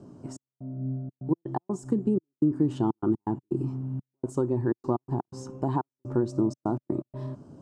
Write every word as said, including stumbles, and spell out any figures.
What else could be making Krishan unhappy? Let's look at her twelfth house, the house of personal suffering.